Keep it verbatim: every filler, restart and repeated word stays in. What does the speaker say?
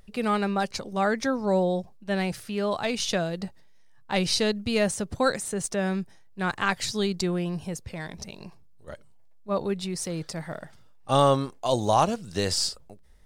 taken on a much larger role than I feel I should. I should be a support system, not actually doing his parenting. Right. What would you say to her? Um, a lot of this